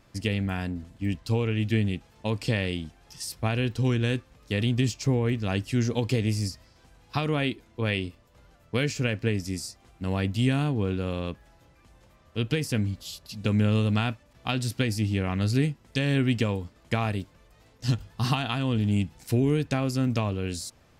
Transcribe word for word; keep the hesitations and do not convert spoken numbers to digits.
This game, man, you're totally doing it. Okay, the spider toilet getting destroyed like usual. Okay, this is... How do I... Wait, where should I place this? No idea. We'll, uh... We'll place them in the middle of the map. I'll just place it here, honestly. There we go. Got it. I, I only need four thousand dollars.